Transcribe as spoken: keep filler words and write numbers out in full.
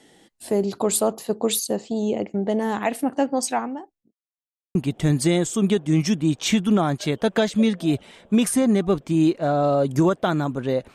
في الكورسات في كورس في جنبنا، عارف مكتبة مصر العامة؟ 기 튼제 숨겨 듄주디 치두난체 타 카슈미르기 믹세 네법티 유와타 남브레